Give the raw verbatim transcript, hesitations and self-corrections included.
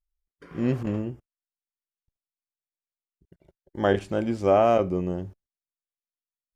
Uhum. Marginalizado, né?